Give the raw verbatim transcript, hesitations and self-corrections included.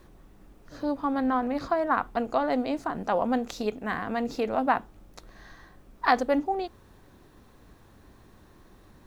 คือพอมันนอนไม่ค่อยหลับมันก็เลยไม่ฝันแต่ว่ามันคิดนะมันคิดว่าแบบอาจจะเป็นพรุ่งนี้